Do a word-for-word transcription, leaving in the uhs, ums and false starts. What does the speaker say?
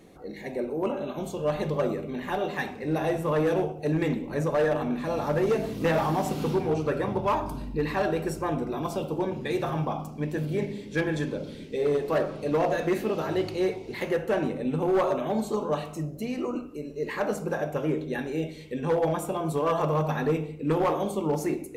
الحاجه الاولى العنصر راح يتغير من حاله لحاجه، اللي عايز يغيره المنيو، عايز اغيرها من الحاله العاديه اللي هي العناصر تكون موجوده جنب بعض للحاله الاكسباندد، العناصر تكون بعيده عن بعض. متفقين؟ جميل جدا. إيه طيب الوضع بيفرض عليك ايه الحاجه الثانيه اللي هو العنصر راح تديله الحدث بتاع التغيير. يعني ايه؟ اللي هو مثلا زرار هضغط عليه اللي هو العنصر الوسيط